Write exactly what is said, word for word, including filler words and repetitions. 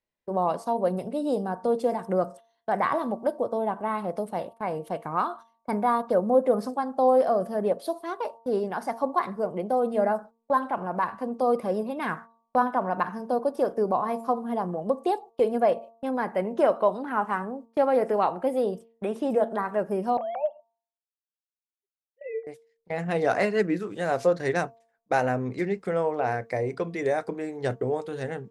Từ bỏ so với những cái gì mà tôi chưa đạt được, và đã là mục đích của tôi đặt ra thì tôi phải phải phải có. Thành ra, kiểu, môi trường xung quanh tôi ở thời điểm xuất phát ấy, thì nó sẽ không có ảnh hưởng đến tôi nhiều đâu. Quan trọng là bản thân tôi thấy như thế nào, quan trọng là bản thân tôi có chịu từ bỏ hay không, hay là muốn bước tiếp, kiểu như vậy. Nhưng mà tính, kiểu, cũng hào thắng, chưa bao giờ từ bỏ một cái gì, đến khi được đạt được thì thôi. Nghe hay nhỉ? Ê, thế ví dụ như là tôi thấy là bà làm Uniqlo là cái công ty đấy là công ty Nhật, đúng không? Tôi thấy là